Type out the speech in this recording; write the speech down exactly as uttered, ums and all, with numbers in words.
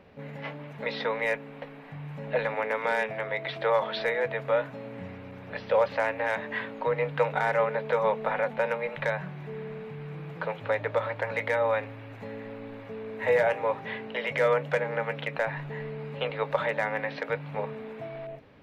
Miss Sungit, alam mo naman na may gusto ako sa'yo, diba? Gusto ko sana kunin tong araw na to para tanungin ka kung pwede ba kitang ligawan. Hayaan mo, liligawan pa lang naman kita. Hindi ko pa kailangan ng sagot mo.